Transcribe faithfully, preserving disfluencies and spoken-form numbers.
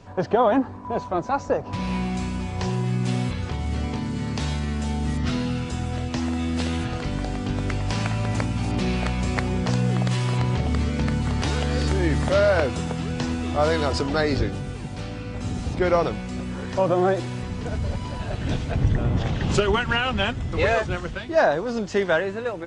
It's going. That's fantastic. Superb. I think that's amazing. Good on him. Well done, mate. So it went round then? The yeah. wheels and everything? Yeah, it wasn't too bad. It was a little bit